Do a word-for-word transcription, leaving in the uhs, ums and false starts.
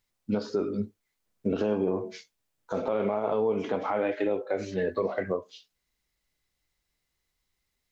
نفس الغاوي اه. كان طالع معاه أول كام حلقة كده وكان دوره حلو أوي.